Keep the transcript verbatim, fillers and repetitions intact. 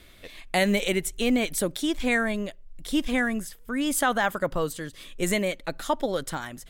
And it's in it. So Keith Haring, Keith Haring's Free South Africa posters is in it a couple of times.